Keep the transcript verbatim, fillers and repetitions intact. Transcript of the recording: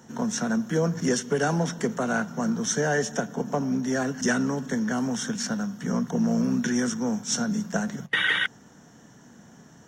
con sarampión, y esperamos que para cuando sea esta Copa Mundial ya no tengamos el sarampión como un riesgo sanitario.